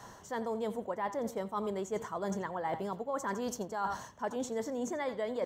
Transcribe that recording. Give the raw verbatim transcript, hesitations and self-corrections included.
煽动颠覆国家政权方面的一些讨论，请两位来宾啊。不过我想继续请教陶君行的是，您现在人也